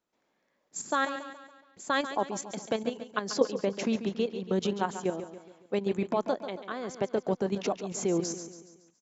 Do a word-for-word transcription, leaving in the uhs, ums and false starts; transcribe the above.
Sign, signs of its expanding unsold inventory began emerging last year, when it reported an unexpected quarterly drop in sales.